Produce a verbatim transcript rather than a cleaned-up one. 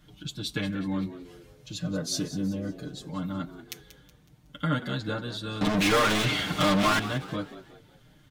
Just a standard one. Just have that sitting in there, because why not? Alright guys, that is uh, the majority of my neck clip.